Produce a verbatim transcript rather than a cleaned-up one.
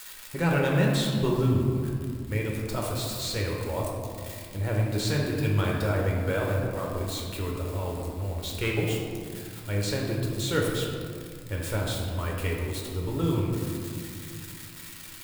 I got an immense balloon made of the toughest sailcloth, and having descended in my diving bell and properly secured the hull with enormous cables, I ascended to the surface and fastened my cables to the balloon.